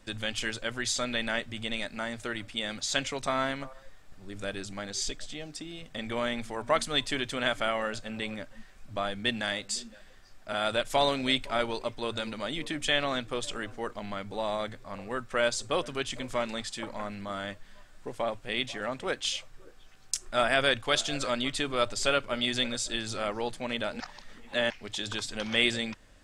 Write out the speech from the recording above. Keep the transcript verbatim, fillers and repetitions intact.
adventures every Sunday night beginning at nine thirty p m Central Time. I believe that is minus six G M T, and going for approximately two to two and a half hours, ending by midnight. Uh, that following week, I will upload them to my YouTube channel and post a report on my blog on WordPress, both of which you can find links to on my profile page here on Twitch. Uh, I have had questions on YouTube about the setup I'm using. This is uh, roll twenty dot net, which is just an amazing